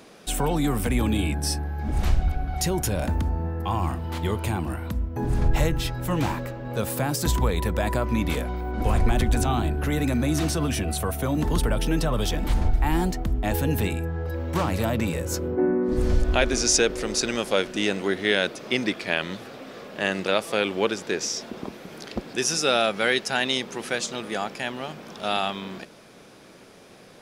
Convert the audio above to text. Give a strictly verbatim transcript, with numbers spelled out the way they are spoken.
For all your video needs. Tilta, arm your camera. Hedge for Mac, the fastest way to back up media. Blackmagic Design, creating amazing solutions for film, post-production and television. And F and V, bright ideas. Hi, this is Seb from Cinema five D and we're here at IndyCam. And Raphael, what is this? This is a very tiny professional V R camera. Um,